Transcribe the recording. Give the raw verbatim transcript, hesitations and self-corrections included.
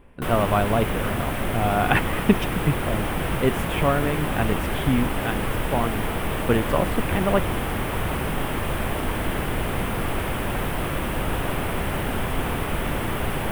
tell if I like it or not, uh, because it's charming and it's cute and it's fun, but it's also kind of like